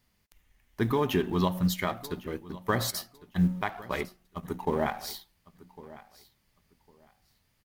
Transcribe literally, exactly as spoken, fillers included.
The gorget was often strapped to both the breast and backplate of the cuirass.